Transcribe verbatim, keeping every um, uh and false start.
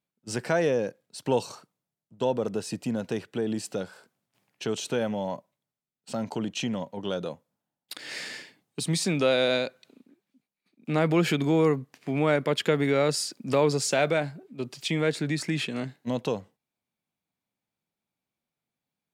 Zakaj je sploh dober, da si ti na teh playlistah, če odštejemo sam količino ogledov? Jaz mislim, da je najboljši odgovor po moje pač, kaj bi ga jaz dal za sebe, da te čim več ljudi sliši, ne? No to.